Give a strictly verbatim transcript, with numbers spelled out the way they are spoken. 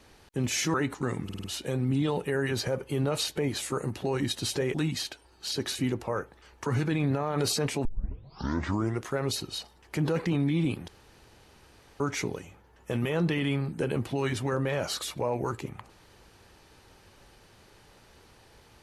Ensure break rooms and meal areas have enough space for employees to stay at least six feet apart, prohibiting non-essential entering the premises, conducting meetings virtually, and mandating that employees wear masks while working.